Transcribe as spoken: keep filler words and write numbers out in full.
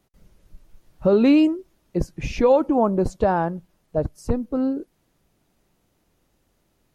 Helene is sure to understand that simple